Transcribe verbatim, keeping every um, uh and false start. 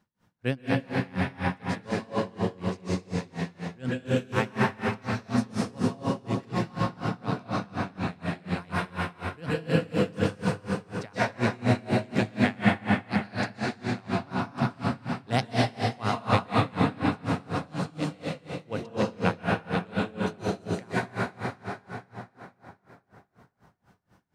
เรื่องการเรื่องเกิดภัย